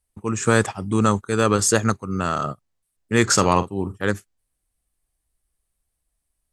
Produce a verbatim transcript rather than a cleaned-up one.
كل شويه يتحدونا وكده، بس احنا كنا بنكسب على طول، مش عارف.